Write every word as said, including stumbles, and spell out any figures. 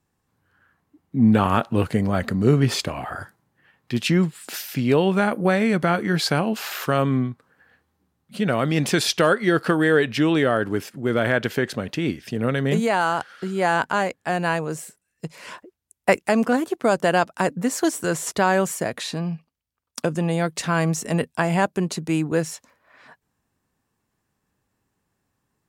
not looking like a movie star. Did you feel that way about yourself from, you know, I mean, to start your career at Juilliard with, with I had to fix my teeth, you know what I mean? Yeah, yeah. I and I was, I, I'm glad you brought that up. I, this was the style section of the New York Times, and it, I happened to be with